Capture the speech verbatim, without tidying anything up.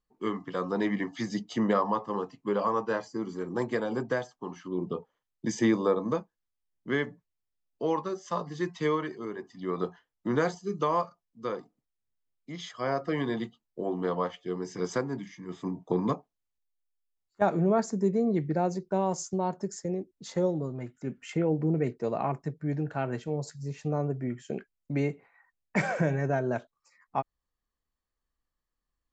ön planda, ne bileyim fizik, kimya, matematik, böyle ana dersler üzerinden genelde ders konuşulurdu lise yıllarında. Ve orada sadece teori öğretiliyordu. Üniversitede daha da iş hayata yönelik olmaya başlıyor mesela. Sen ne düşünüyorsun bu konuda? Ya üniversite dediğin gibi birazcık daha aslında artık senin şey olmalı bekliyor, şey olduğunu bekliyorlar. Artık büyüdün kardeşim, on sekiz yaşından da büyüksün. Bir ne derler?